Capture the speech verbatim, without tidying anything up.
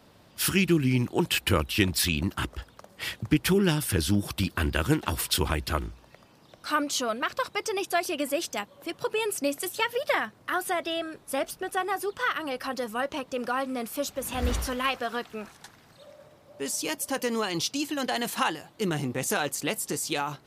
Fridolin und Törtchen ziehen ab. Bitulla versucht, die anderen aufzuheitern. Kommt schon, mach doch bitte nicht solche Gesichter. Wir probieren es nächstes Jahr wieder. Außerdem, selbst mit seiner Superangel konnte Wolpek dem goldenen Fisch bisher nicht zu Leibe rücken. Bis jetzt hat er nur einen Stiefel und eine Falle. Immerhin besser als letztes Jahr.